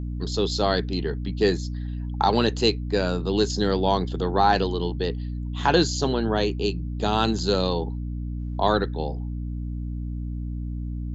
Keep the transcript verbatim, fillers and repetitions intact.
I'm so sorry, Peter, because I want to take uh, the listener along for the ride a little bit. How does someone write a gonzo article